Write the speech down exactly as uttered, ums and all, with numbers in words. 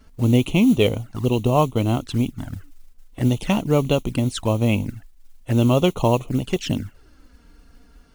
When they came there, the little dog ran out to meet them, and the cat rubbed up against Gauvain, and the mother called from the kitchen,